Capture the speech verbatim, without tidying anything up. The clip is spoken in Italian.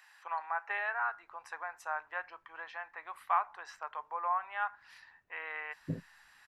Sono a Matera, di conseguenza il viaggio più recente che ho fatto è stato a Bologna e